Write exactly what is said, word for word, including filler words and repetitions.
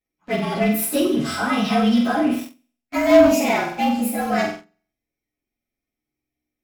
Renato and Steve, hi, how are you both? Hello Michelle, thank you so much.